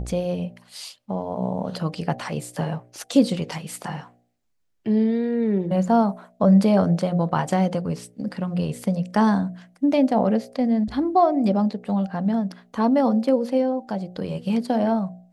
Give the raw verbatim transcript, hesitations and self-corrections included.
이제 어 저기가 다 있어요. 스케줄이 다 있어요. 음. 그래서 언제 언제 뭐 맞아야 되고 있- 그런 게 있으니까. 근데 이제 어렸을 때는 한 번 예방접종을 가면 다음에 언제 오세요까지 또 얘기해줘요.